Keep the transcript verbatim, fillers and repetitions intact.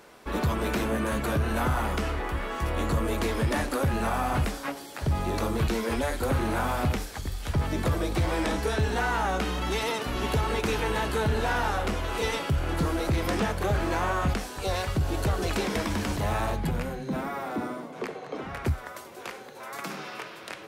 You got me giving that good love. You got me giving that good love. You got me giving that good love. You got me giving that good love. Yeah, you got me giving that good love. Yeah, you got me giving that good love. Yeah, you got me giving that good love.